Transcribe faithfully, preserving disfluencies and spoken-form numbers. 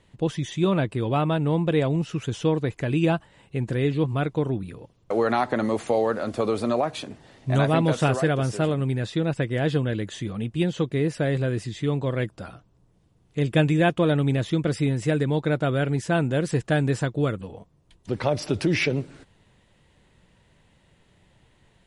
oposición a que Obama nombre a un sucesor de Scalia, entre ellos Marco Rubio. No vamos a hacer avanzar la nominación hasta que haya una elección, y pienso que esa es la decisión correcta. El candidato a la nominación presidencial demócrata Bernie Sanders está en desacuerdo. The Constitution